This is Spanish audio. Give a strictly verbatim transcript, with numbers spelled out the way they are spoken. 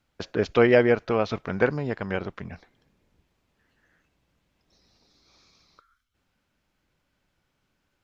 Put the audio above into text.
Est- Estoy abierto a sorprenderme y a cambiar de opinión.